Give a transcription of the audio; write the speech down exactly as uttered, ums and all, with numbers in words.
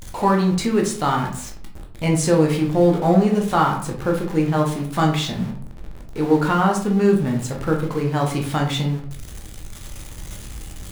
according to its thoughts. And so if you hold only the thoughts of perfectly healthy function, it will cause the movements of perfectly healthy function